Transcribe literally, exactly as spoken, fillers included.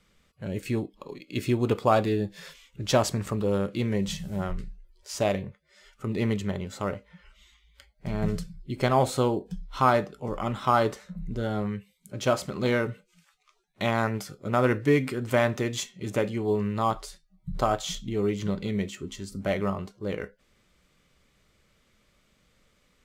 Uh, if you if you would apply the adjustment from the image um, setting, from the image menu, sorry. And you can also hide or unhide the um, adjustment layer. And another big advantage is that you will not touch the original image, which is the background layer.